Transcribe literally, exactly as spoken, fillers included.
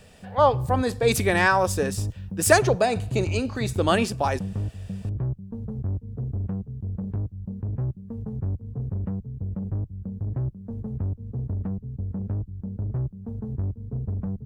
Well, from this basic analysis, the central bank can increase the money supply.